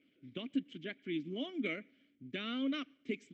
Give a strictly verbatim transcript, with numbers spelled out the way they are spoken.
Dotted trajectory is longer. Down, up takes